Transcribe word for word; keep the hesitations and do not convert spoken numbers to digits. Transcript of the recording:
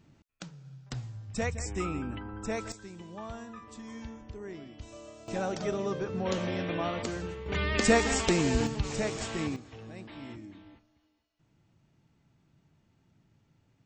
Texting. Texting. One, two, three. Can I get a little bit more of me in the monitor? Texting. Texting.